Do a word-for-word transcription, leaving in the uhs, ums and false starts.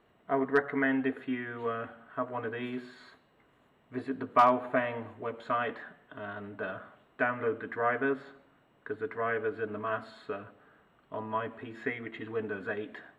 I would recommend, if you uh, have one of these, visit the Baofeng website and uh, download the drivers, because the drivers in the mass uh, on my P C, which is Windows eight,